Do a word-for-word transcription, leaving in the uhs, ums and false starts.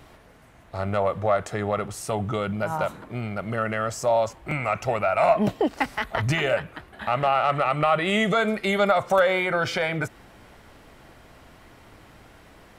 I know it, boy. I tell you what, it was so good, and that's oh. that mm, that marinara sauce. Mm, I tore that up. I did. I'm not. I'm not, I'm not even even afraid or ashamed to.